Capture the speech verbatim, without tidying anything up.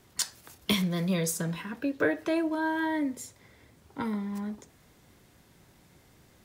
And then here's some happy birthday ones. Aww.